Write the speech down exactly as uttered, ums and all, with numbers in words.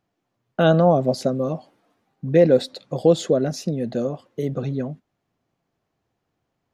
Un an avant sa mort, Bellost reçoit l'insigne d'or et brillant.